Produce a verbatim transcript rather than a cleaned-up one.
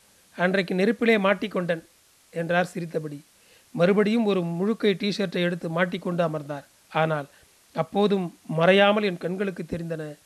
அன்றைக்கு நெருப்பிலே மாட்டிக்கொண்டன் என்றார் சிரித்தபடி. மறுபடியும் ஒரு முழுக்கை டிஷர்ட்டை எடுத்து மாட்டிக்கொண்டு அமர்ந்தார். ஆனால் அப்போதும் மறையாமல் என் கண்களுக்கு தெரிந்தன